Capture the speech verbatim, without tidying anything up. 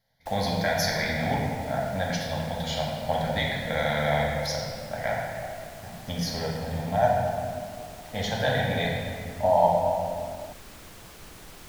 konzultáció indul, nem is tudom pontosan hanyadik, legalább tíz fölött vagyunk már, és hát elérni a